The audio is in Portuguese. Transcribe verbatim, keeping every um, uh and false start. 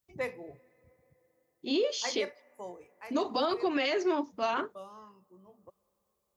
pegou. Ixi! Aí foi. Aí no banco mesmo, lá? No banco, no banco.